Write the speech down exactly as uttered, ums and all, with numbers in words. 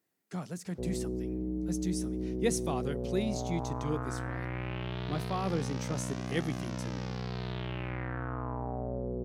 God, let's go do something. Let's do something. Yes, Father, it pleased you to do it this way. My Father has entrusted everything to me.